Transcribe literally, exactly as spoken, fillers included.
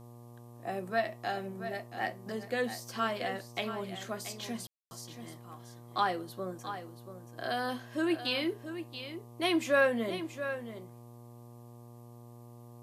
Uh, re um, re uh, the ghosts tie uh, anyone who tries to trespass him. I was one of them. I was one of them. Uh, who are you? Who are you? Name's Ronan. Name's Ronan.